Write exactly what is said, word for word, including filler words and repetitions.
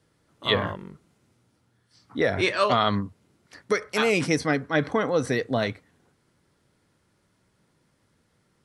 Yeah. Um, yeah. yeah oh, um, but in uh, any case, my, my point was that, like,